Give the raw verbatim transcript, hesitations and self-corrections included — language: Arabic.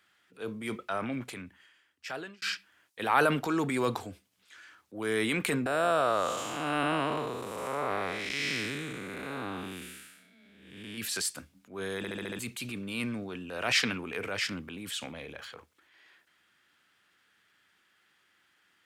بيبقى ممكن تشالنج العالم كله بيواجهه، ويمكن ده بيليف سيستم والذي بتيجي منين والراشنال والإيراشنال بيليفز وما إلى آخره.